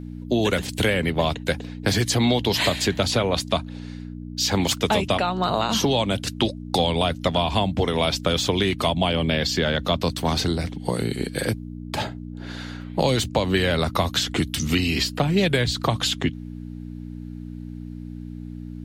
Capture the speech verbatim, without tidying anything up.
uudet treenivaatteet. Ja sit sä mutustat sitä sellaista, semmoista tota, suonet tukkoon laittavaa hampurilaista, jossa on liikaa majoneesia ja katot vaan silleen, että voi että, oispa vielä kaksikymmentäviisi tai edes kaksikymmentä.